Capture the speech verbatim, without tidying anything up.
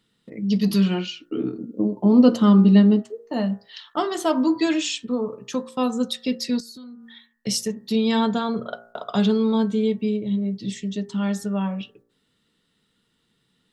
gibi durur. Onu da tam bilemedim de. Ama mesela bu görüş, bu çok fazla tüketiyorsun, işte dünyadan arınma diye bir hani düşünce tarzı var.